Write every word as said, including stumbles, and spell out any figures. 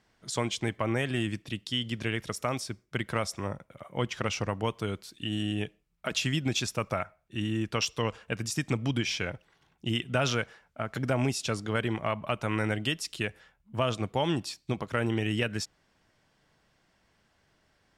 солнечные панели, ветряки, гидроэлектростанции прекрасно, очень хорошо работают, и очевидна чистота, и то, что это действительно будущее. И даже когда мы сейчас говорим об атомной энергетике, важно помнить, ну, по крайней мере, я для себя